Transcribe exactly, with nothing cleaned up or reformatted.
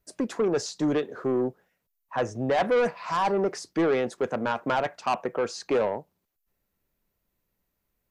between a student who has never had an experience with a mathematic topic or skill